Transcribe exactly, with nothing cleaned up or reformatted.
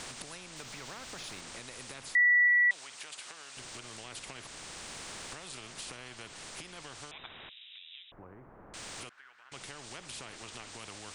blame the bureaucracy, and, and that's... We just heard within the last twenty president say that he never heard that the Obamacare website was not going to work.